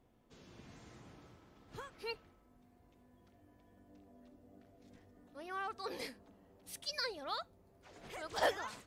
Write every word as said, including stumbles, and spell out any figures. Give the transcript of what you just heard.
何笑うとんねん。好きなんやろ？よかった。